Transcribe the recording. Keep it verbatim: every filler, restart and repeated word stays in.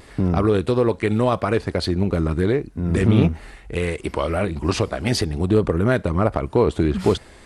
Mm. Hablo de todo lo que no aparece casi nunca en la tele, de mm. mí, eh, y puedo hablar incluso también sin ningún tipo de problema de Tamara Falcó, estoy dispuesto.